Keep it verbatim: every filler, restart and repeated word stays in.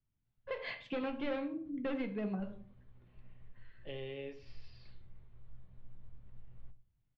Es que no quiero decir de más. Es